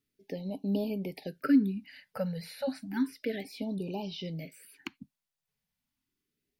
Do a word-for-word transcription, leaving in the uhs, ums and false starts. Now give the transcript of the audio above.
mérite d'être connu comme source d'inspiration de la jeunesse.